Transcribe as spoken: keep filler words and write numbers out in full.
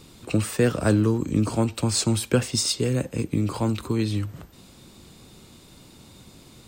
confère à l'eau une grande tension superficielle et une grande cohésion.